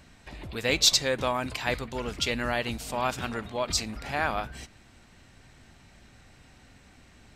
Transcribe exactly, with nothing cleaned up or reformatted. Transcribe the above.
With each turbine capable of generating five hundred watts in power,